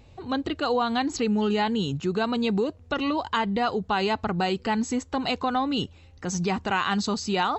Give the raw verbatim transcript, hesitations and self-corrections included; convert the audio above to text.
Menteri Keuangan Sri Mulyani juga menyebut perlu ada upaya perbaikan sistem ekonomi, kesejahteraan sosial,